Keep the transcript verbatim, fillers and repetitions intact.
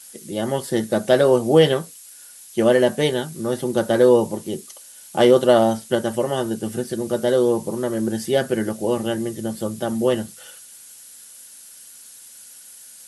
digamos, el catálogo es bueno, que vale la pena, no es un catálogo porque hay otras plataformas donde te ofrecen un catálogo por una membresía, pero los juegos realmente no son tan buenos.